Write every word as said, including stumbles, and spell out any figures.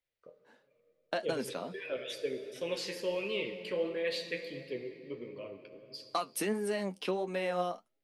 え、何ですか？知ってたりしてる。その思想に共鳴して聞いてる部分があるってことですか？あ、全然共鳴は